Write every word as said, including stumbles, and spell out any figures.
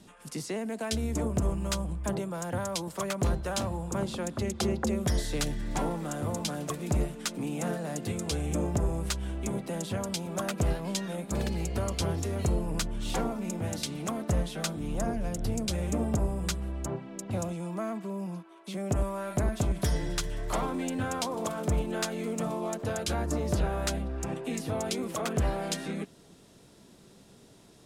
If they say make I leave you, no, no. I dey mara for your matter, oh. My short, take, take, take. Say, oh my, oh my, baby girl. Me, I like the way you move. You tension me, my girl. Who make me meet up on the room. Show me mercy, no tension me. I like the way you move. Girl, you my boo. You know I got you too. Call me now, oh, I mean now. You know what I got inside. It's for you for life. You